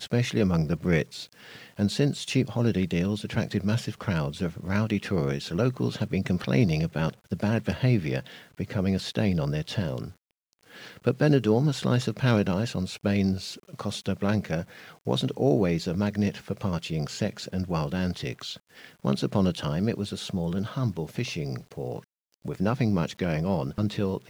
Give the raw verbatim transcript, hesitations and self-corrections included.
especially among the Brits. And since cheap holiday deals attracted massive crowds of rowdy tourists, locals have been complaining about the bad behaviour becoming a stain on their town. But Benidorm, a slice of paradise on Spain's Costa Blanca, wasn't always a magnet for partying, sex and wild antics. Once upon a time it was a small and humble fishing port, with nothing much going on until